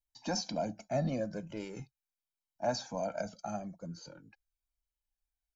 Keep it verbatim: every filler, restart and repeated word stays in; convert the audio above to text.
It's just like any other day as far as I'm concerned.